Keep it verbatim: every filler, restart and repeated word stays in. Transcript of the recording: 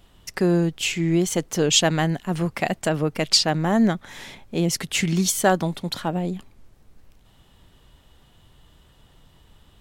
que tu es cette chamane avocate, avocate chamane, et est-ce que tu lis ça dans ton travail ?